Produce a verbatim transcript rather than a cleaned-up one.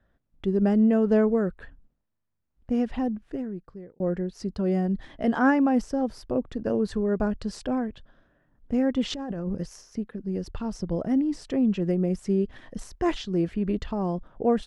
Do the men know their work? They have had very clear orders, citoyenne, and I myself spoke to those who were about to start. They are to shadow, as secretly as possible, any stranger they may see, especially if he be tall, or